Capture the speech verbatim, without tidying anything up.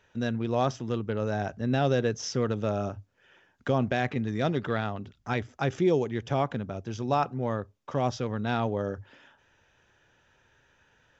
And then we lost a little bit of that. And now that it's sort of uh, gone back into the underground, I, I feel what you're talking about. There's a lot more crossover now where